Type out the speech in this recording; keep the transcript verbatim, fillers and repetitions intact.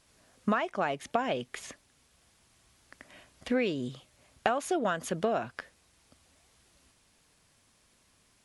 Mike likes bikes. three. Elsa wants a book.